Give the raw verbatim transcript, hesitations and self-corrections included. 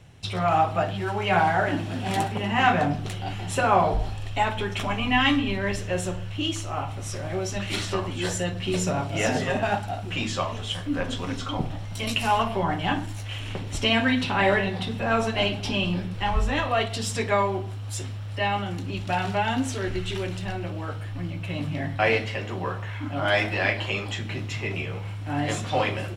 Straw, but here we are, and we're happy to have him. So, after twenty-nine years as a peace officer, I was interested that you said peace officer. Yes, yeah. Peace officer, that's what it's called. In California. Stan retired in two thousand eighteen, and was that like just to go sit down and eat bonbons, or did you intend to work when you came here? I intend to work. Okay. I, I came to continue I employment.